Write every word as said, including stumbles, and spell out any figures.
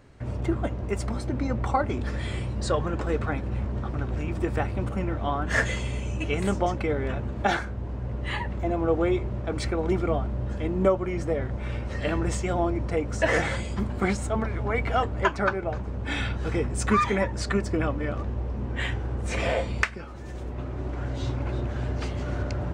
What are you doing? It's supposed to be a party. So I'm gonna play a prank. I'm gonna leave the vacuum cleaner on in the bunk area. And I'm gonna wait, I'm just gonna leave it on. And nobody's there. And I'm gonna see how long it takes for somebody to wake up and turn it on. Okay, Scoot's gonna, Scoot's gonna help me out. Go.